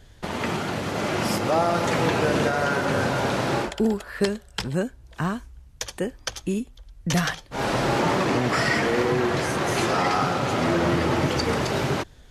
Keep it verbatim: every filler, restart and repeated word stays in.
U H V A T I dan.